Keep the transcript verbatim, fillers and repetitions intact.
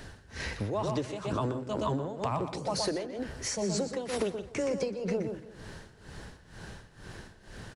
Voire de faire en même temps, en moment, par exemple, trois semaines sans aucun fruit, que des légumes.